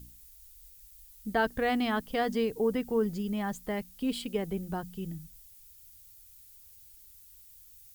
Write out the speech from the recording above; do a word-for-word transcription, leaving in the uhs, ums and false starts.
डाक्टरै ने आखेआ जे ओह्दे कोल जीने आस्तै किश गै दिन बाकी न।